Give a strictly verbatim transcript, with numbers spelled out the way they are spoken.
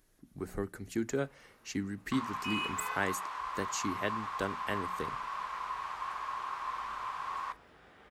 with her computer, she repeatedly emphasized that she hadn't done anything.